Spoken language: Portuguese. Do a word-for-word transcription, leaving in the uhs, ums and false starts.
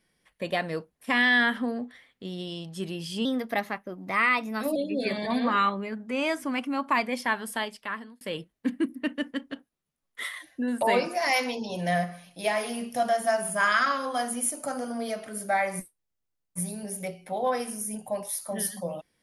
pegar meu carro e dirigir. Indo pra faculdade, nossa, dirigia tão Uhum. mal. Meu Deus, como é que meu pai deixava eu sair de carro? Eu não sei. Não sei. Pois é, menina. E aí todas as aulas, isso quando não ia para os barzinhos depois, os encontros com os colegas.